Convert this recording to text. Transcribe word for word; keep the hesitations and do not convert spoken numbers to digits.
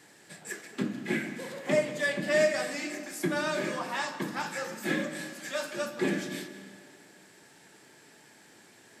Hey, J K, I need to smell your hat. Hat doesn't suit. It's just a position.